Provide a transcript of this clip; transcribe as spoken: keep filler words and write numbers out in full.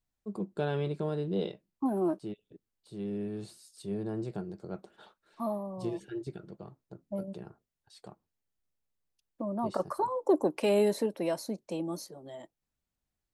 韓国からアメリカまでで、はいはい。じゅう、じゅう、じゅう何時間でかかったな。ああ、じゅうさんじかんとかだっえーたっけな。確か。そう、なんか韓でしたね。国経由すると安いって言いますよね。